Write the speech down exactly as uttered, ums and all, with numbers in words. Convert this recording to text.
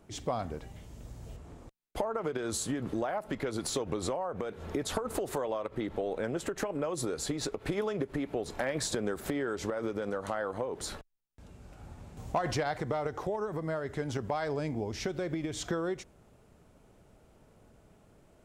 responded. Part of it is you'd laugh because it's so bizarre, but it's hurtful for a lot of people, and Mister Trump knows this. He's appealing to people's angst and their fears rather than their higher hopes. All right, Jack, about a quarter of Americans are bilingual. Should they be discouraged?